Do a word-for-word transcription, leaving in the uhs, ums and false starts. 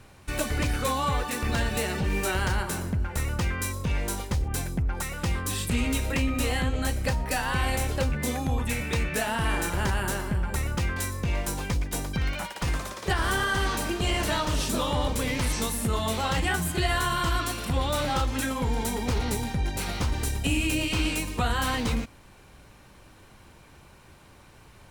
То приходит мгновенно. Жди непременно, какая-то будет беда. Так не должно быть, но снова я взгляд твой ловлю и по ним